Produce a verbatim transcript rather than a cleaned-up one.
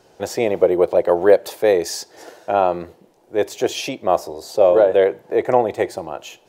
to see anybody with like a ripped face. Um, it's just sheet muscles, so right. it can only take so much.